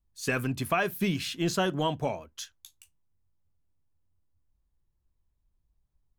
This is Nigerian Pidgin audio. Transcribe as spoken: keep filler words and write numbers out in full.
seventy-five fish inside one pot.